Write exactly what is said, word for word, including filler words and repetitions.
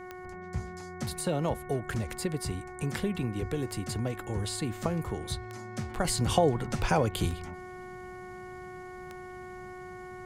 To turn off all connectivity, including the ability to make or receive phone calls, press and hold the power key.